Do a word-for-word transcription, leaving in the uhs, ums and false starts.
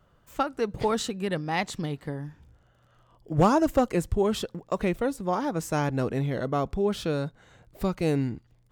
Fuck did Portia get a matchmaker? Why the fuck is Portia? Okay, first of all, I have a side note in here about Portia fucking